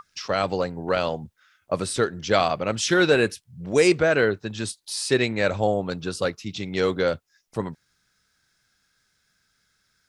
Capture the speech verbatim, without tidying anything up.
traveling realm of a certain job. And I'm sure that it's way better than just sitting at home and just like teaching yoga from a